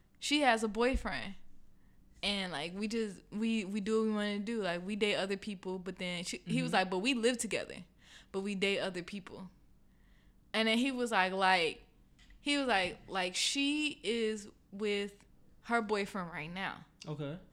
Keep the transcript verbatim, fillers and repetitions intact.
she has a boyfriend. And, like, we just, we, we do what we want to do. Like, we date other people, but then she, mm-hmm. he was like, but we live together. But we date other people. And then he was like, like, he was like, like, she is with her boyfriend right now. Okay.